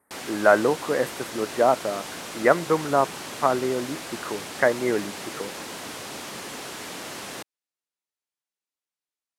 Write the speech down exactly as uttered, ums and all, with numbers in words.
La loko estis loĝata jam dum la paleolitiko kaj neolitiko.